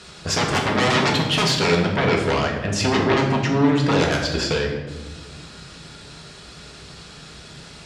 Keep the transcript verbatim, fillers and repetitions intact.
To Chester and the butterfly and see what one of the drawers there has to say.